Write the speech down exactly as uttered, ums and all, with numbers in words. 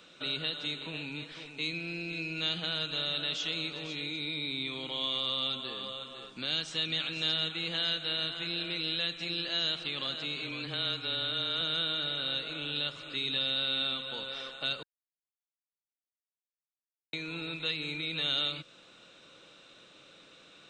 آلهتكم إن هذا لشيء يراد ما سمعنا بهذا في الملة الآخرة إن هذا إلا اختلاق من بيننا